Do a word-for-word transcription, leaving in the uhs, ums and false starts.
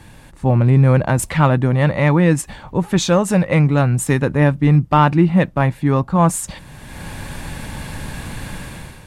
Formerly known as Caledonian Airways, officials in England say that they have been badly hit by fuel costs.